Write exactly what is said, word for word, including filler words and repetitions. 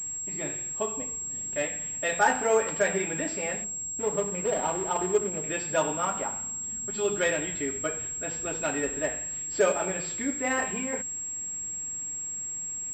He's going to hook me. Okay? And if I throw it and try to hit him with this hand, he'll hook me there. I'll be, I'll be looking at this double knockout, which will look great on YouTube, but let's, let's not do that today. So I'm going to scoop that here.